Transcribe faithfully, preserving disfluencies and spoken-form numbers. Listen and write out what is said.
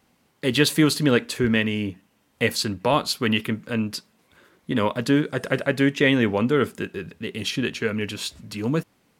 it just feels to me like too many ifs and buts when you can, and you know, I do, I, I do genuinely wonder if the, the the issue that Germany are just dealing with